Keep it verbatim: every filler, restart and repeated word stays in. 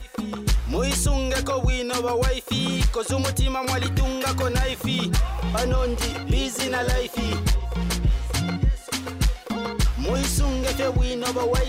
Muisunge ko wino wa wifi, kozu mutima mwalitunga ko naifi. Anondi busy na life. Muisunge ko wino wa wifi.